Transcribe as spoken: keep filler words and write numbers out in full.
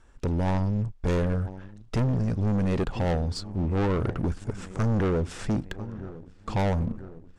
The long, bare, dimly illuminated halls roared with the thunder of feet, calling,